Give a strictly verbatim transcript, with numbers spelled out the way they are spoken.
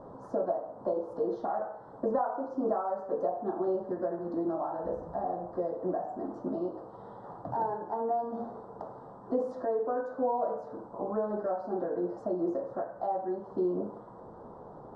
so that they stay sharp. It's about fifteen dollars, but definitely if you're going to be doing a lot of this, a good investment to make. Um, and then this scraper tool, it's really gross and dirty because I use it for everything.